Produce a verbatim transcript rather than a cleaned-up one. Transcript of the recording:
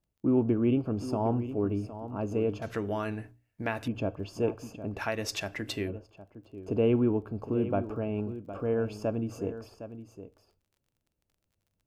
We will be reading from Psalm forty, Isaiah chapter one, Matthew chapter six, and Titus chapter two. Today we will conclude by praying prayer seventy-six.